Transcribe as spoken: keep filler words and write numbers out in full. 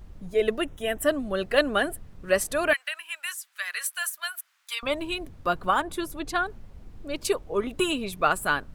ییٚلہِ بہٕ کینژن مُلکن منٛز ریسٹورینٹن ہٕنٛدس فہرستس منٛز کیمین ہٕنٛدۍ پکوان چھُس وٕچھان، مےٚ چھِ الٹی ہش باسان۔